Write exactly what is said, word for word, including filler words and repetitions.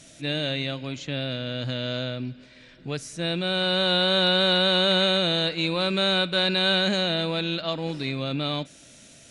لا يغشاها والسماء وما بناها والأرض وما